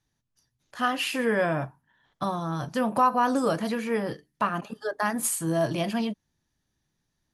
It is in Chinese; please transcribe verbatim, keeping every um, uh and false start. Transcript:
它是，呃，这种刮刮乐，它就是把那个单词连成一。